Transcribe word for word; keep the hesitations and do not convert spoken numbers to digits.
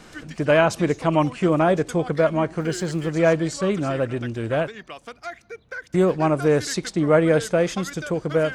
Did they ask me to come on Q and A to talk about my criticisms of the A B C? No, they didn't do that. You at one of their sixty radio stations to talk about